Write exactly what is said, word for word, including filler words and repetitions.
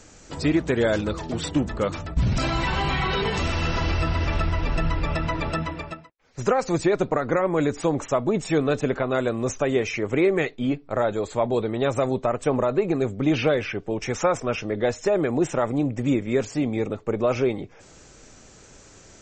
территориальных уступках. Здравствуйте, это программа «Лицом к событию» на телеканале «Настоящее время» и «Радио Свобода». Меня зовут Артем Радыгин, и в ближайшие полчаса с нашими гостями мы сравним две версии мирных предложений.